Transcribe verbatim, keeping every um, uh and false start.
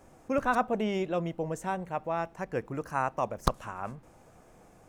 คุณลูกค้าครับพอดีเรามีโปรโมชั่นครับว่าถ้าเกิดคุณลูกค้าตอบแบบสอบถาม